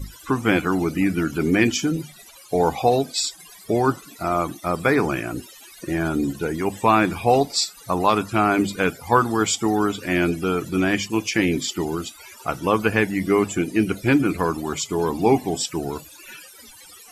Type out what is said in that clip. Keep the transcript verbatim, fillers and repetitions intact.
preventer with either Dimension or Holtz or uh, uh, Balan. And uh, you'll find Holtz a lot of times at hardware stores and the, the national chain stores. I'd love to have you go to an independent hardware store, a local store.